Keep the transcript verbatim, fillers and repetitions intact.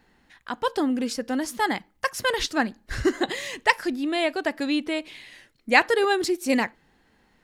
A potom, když se to nestane, tak jsme naštvaný. Tak chodíme jako takový ty, já to neumím říct jinak.